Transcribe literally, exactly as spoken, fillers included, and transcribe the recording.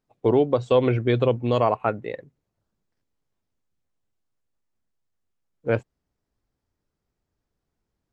حروب، بس هو مش بيضرب نار على حد يعني. بس